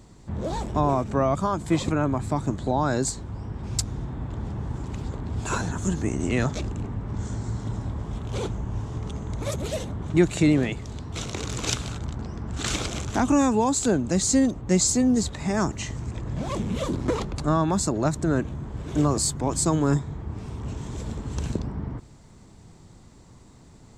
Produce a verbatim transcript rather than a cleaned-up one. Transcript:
Oh, bro, I can't fish if I don't have my fucking pliers. No, they're not going to be in here. You're kidding me. How could I have lost them? They sit, they sit in this pouch. Oh, I must have left them at another spot somewhere.